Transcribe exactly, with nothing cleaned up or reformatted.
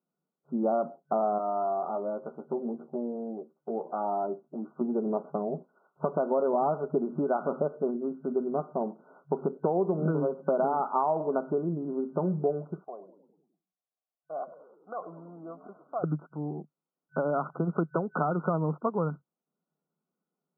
que a, a, a Leia acertou muito com o, a, o estúdio de animação. Só que agora eu acho que eles viraram refém do estúdio de animação. Porque todo mundo vai esperar algo naquele nível tão bom que foi. É. Não, e eu não sei se sabe, tipo, é, Arcane foi tão caro que ela não se pagou, né?